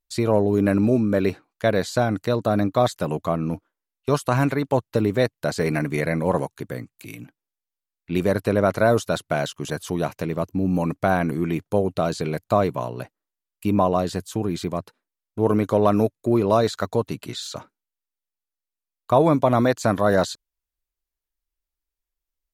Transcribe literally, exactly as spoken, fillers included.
siroluinen mummeli, kädessään keltainen kastelukannu, josta hän ripotteli vettä seinän vieren orvokkipenkkiin. Livertelevät räystäspääskyset sujahtelivat mummon pään yli poutaiselle taivaalle. Kimalaiset surisivat, nurmikolla nukkui laiska kotikissa. Kauempana metsän rajas